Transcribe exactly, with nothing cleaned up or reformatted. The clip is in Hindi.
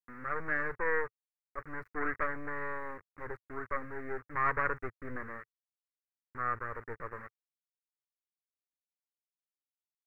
मैं मैं तो अपने स्कूल टाइम में मेरे स्कूल टाइम में ये महाभारत देखी मैंने, महाभारत देखा था।